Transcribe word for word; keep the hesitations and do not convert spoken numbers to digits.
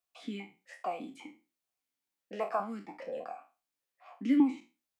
Кем стоите? Для кого эта книга? Для мужчин.